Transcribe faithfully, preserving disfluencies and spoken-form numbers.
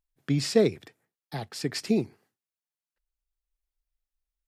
Be saved. Acts sixteen.